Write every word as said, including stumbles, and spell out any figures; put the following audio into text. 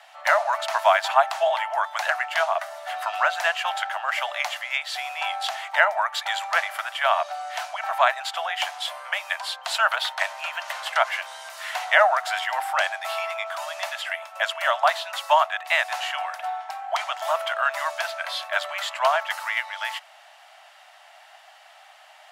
Airworks provides high-quality work with every job. From residential to commercial H V A C needs, Airworks is ready for the job. We provide installations, maintenance, service, and even construction. Airworks is your friend in the heating and cooling industry, as we are licensed, bonded, and insured. We would love to earn your business as we strive to create relationships.